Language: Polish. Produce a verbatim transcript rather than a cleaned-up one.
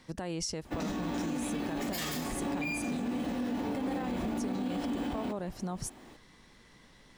wdaje się w porachunki z kartelem meksykańskim. Generalnie funkcjonuje w typowo refnowskim